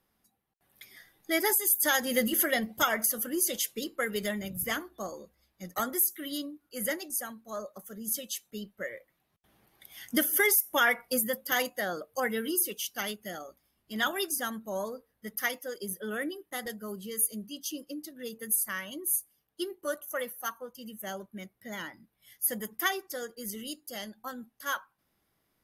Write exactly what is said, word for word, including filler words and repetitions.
Let us study the different parts of a research paper with an example. And on the screen is an example of a research paper. The first part is the title or the research title. In our example, the title is Learning Pedagogies in Teaching Integrated Science, Input for a Faculty Development Plan. So the title is written on top